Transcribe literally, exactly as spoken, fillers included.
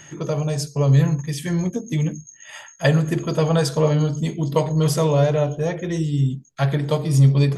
Eu tava na escola mesmo, porque esse filme é muito antigo, né? Aí no tempo que eu tava na escola mesmo, eu tinha- o toque do meu celular era até aquele, aquele toquezinho, quando ele